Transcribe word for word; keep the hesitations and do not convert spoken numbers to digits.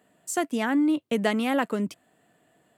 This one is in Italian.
Passati anni e Daniela continua